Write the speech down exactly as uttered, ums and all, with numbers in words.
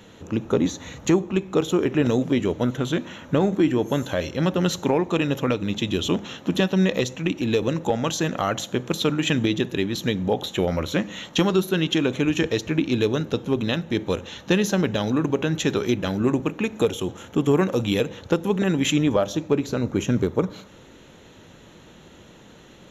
Click કરીશ। જેવું click કરશો એટલે નવું પેજ ઓપન થશે। નવું પેજ ઓપન થાય એમાં તમે સ્ક્રોલ કરીને થોડાક નીચે જશો તો ત્યાં તમને STD eleven commerce and arts paper solution બે હજાર ત્રેવીસનું એક બોક્સ જોવા મળશે, જેમાં દોસ્તો નીચે લખેલું છે એસટીડી ઇલેવન તત્વજ્ઞાન પેપર। તેની સામે ડાઉનલોડ બટન છે તો એ ડાઉનલોડ ઉપર ક્લિક કરશો તો ધોરણ અગિયાર તત્વજ્ઞાન વિષયની વાર્ષિક પરીક્ષાનું ક્વેશ્ચન પેપર